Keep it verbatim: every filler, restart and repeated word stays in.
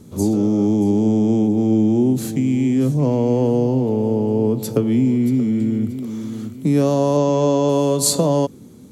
فيها طويل يا